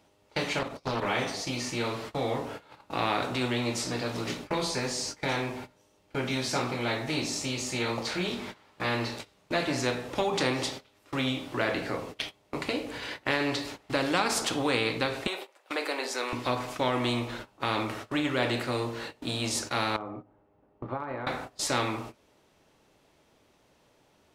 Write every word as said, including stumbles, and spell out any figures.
tetrachloride, C C L four, uh, during its metabolic process can produce something like this, C C L three, and that is a potent free radical. Okay, and the last way, the fifth mechanism of forming um, free radical is um, via some